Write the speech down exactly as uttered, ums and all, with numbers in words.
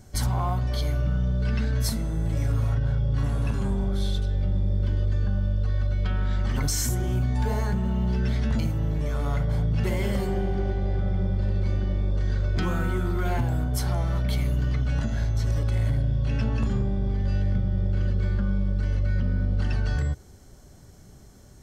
Talking to your ghost, and I'm sleeping in your bed. While you're out talking to the dead.